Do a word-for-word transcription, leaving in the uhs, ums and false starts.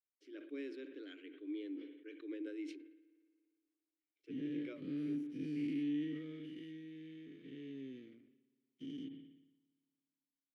Si la puedes ver, te la recomiendo. Recomendadísimo. Certificado.